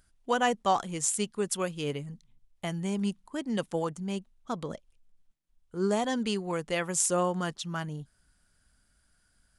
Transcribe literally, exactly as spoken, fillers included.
what I thought his secrets were hidden, and them he couldn't afford to make public. Let 'em be worth ever so much money.